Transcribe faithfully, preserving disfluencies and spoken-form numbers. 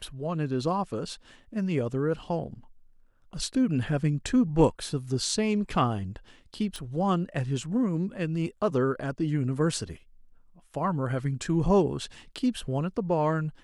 one at his office and the other at home. A student having two books of the same kind keeps one at his room and the other at the university. A farmer having two hoes keeps one at the barn